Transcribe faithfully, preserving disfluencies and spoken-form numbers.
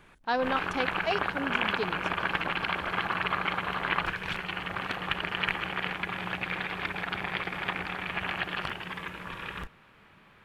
I will not take eight hundred guineas.